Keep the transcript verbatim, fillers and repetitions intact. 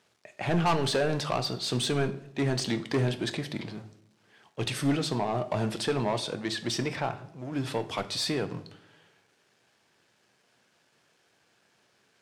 han har nogle særlige interesser, som simpelthen, det er hans liv, det er hans beskæftigelse. Og de fylder så meget, og han fortæller mig også, at hvis, hvis han ikke har mulighed for at praktisere dem,